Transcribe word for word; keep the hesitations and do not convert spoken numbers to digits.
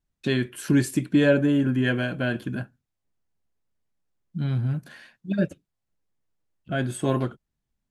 Şey, turistik bir yer değil diye be- belki de. Hı hı. Evet. Haydi sor bak.